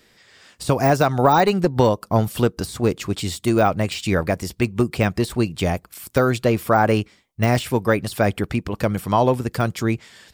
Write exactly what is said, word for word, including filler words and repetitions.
So as I'm writing the book on Flip the Switch, which is due out next year, I've got this big boot camp this week, Jack, Thursday, Friday, Nashville Greatness Factory. People are coming from all over the country.